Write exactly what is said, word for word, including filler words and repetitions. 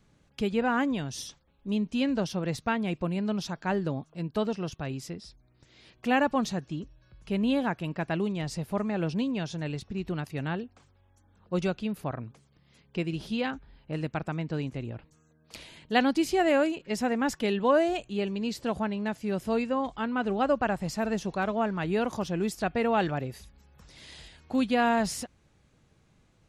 que lleva años mintiendo sobre España y poniéndonos a caldo en todos los países, Clara Ponsatí, que niega que en Cataluña se forme a los niños en el espíritu nacional, o Joaquín Forn, que dirigía el Departamento de Interior. La noticia de hoy es además que el B O E y el ministro Juan Ignacio Zoido han madrugado para cesar de su cargo al mayor José Luis Trapero Álvarez, cuyas